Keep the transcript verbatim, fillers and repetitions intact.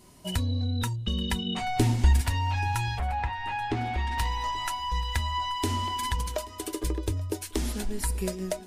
Sabes que